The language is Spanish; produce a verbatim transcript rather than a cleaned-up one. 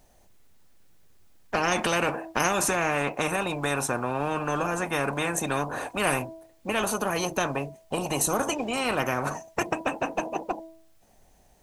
Ah, claro. Ah, o sea, es a la inversa, no, no los hace quedar bien, sino, mira, ven, mira los otros ahí están, ven, el desorden que tienen en la cama.